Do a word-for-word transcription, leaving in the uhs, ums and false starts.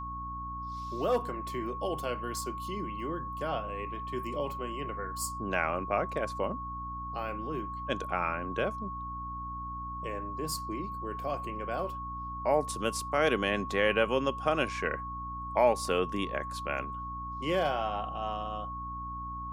Welcome to Ultiverso Q, your guide to the Ultimate Universe. Now in podcast form. I'm Luke. And I'm Devin. And this week we're talking about Ultimate Spider-Man, Daredevil, and the Punisher. Also the X-Men. Yeah, uh...